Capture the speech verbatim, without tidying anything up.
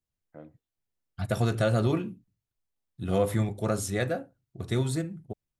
حلو. هتاخد الثلاثه دول اللي هو فيهم الكره الزياده وتوزن